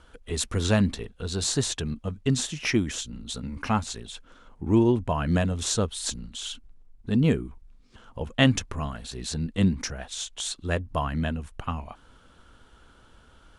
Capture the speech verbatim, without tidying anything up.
is presented as a system of institutions and classes ruled by men of substance. The new, of enterprises and interests led by men of power.